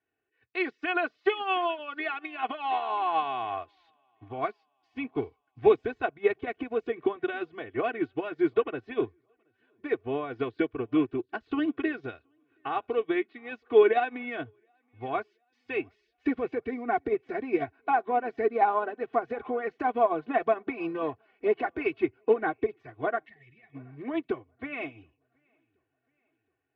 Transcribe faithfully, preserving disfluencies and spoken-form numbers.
E selecione a minha voz. Voz cinco. Você sabia que aqui você encontra as melhores vozes do Brasil? Dê voz ao seu produto, à sua empresa. Aproveite e escolha a minha. Voz seis. Se você tem uma pizzaria, agora seria a hora de fazer com esta voz, né, bambino? E capite? Uma pizza agora cairia muito bem.